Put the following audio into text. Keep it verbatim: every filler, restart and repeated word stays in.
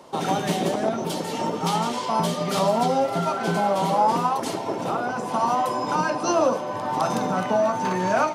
Có liền an bằng有这个王，咱上台子，还是在多节。